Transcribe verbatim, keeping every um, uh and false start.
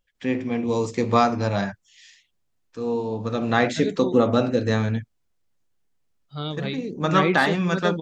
Treatment हुआ उसके बाद घर आया। तो मतलब नाइट अरे शिफ्ट तो तो पूरा बंद कर दिया मैंने। हाँ फिर भाई, भी मतलब नाइट शिफ्ट टाइम में तो मतलब